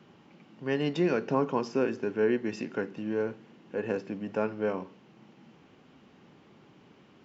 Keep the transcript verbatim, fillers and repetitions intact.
managing a Town Council is the very basic criteria and has to be done well